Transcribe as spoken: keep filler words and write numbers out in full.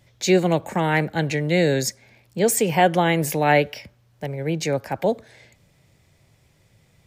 juvenile crime under news, you'll see headlines like, let me read you a couple.